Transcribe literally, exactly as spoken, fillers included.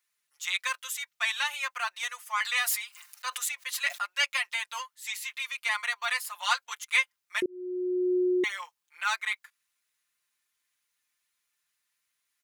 ਜੇਕਰ ਤੁਸੀਂ ਪਹਿਲਾਂ ਹੀ ਅਪਰਾਧੀਆਂ ਨੂੰ ਫੜ ਲਿਆ ਸੀ ਤਾਂ ਤੁਸੀਂ ਪਿਛਲੇ ਅੱਧੇ ਘੰਟੇ ਤੋਂ ਸੀਸੀਟੀਵੀ ਕੈਮਰੇ ਬਾਰੇ ਸਵਾਲ ਪੁੱਛ ਕੇ ਮੈਨੂੰ ਨਾਗਰਿਕ